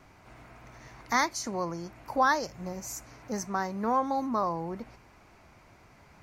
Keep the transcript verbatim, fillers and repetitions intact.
Actually, quietness is my normal mode